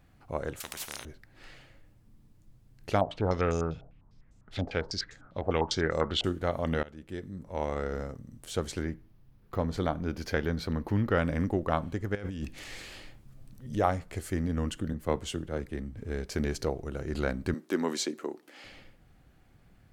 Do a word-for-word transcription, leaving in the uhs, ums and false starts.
og alt for besværligt. Claus, det har været fantastisk at få lov til at besøge dig og nørde igennem, og øh, så er vi slet ikke kommet så langt ned i detaljerne, som man kunne gøre en anden god gang. Det kan være, at vi, jeg kan finde en undskyldning for at besøge dig igen øh, til næste år, eller et eller andet. Det, det må vi se på.